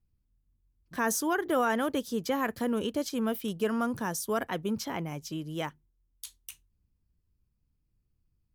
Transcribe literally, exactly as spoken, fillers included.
Kasuwar Dawanau da ke jihar Kano ita ce mafi girman kasuwar abinci a Najeriya.